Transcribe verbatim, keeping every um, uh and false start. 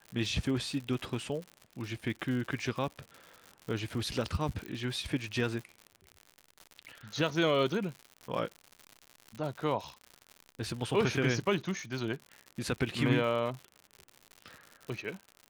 Mais j'ai fait aussi d'autres sons où j'ai fait que, que du rap. Euh, j'ai fait aussi de la trap et j'ai aussi fait du jersey. Jersey euh, drill? Ouais. D'accord. Et c'est mon son oh, préféré. Je sais pas du tout, je suis désolé. Il s'appelle Kiwi. Mais euh... Ok.